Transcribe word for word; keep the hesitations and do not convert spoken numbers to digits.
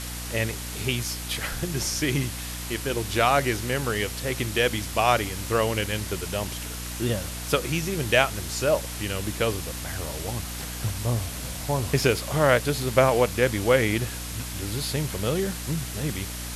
and he's trying to see if it'll jog his memory of taking Debbie's body and throwing it into the dumpster. Yeah. So he's even doubting himself, you know, because of the marijuana. He says, all right, this is about what Debbie weighed. Does this seem familiar? Mm, maybe.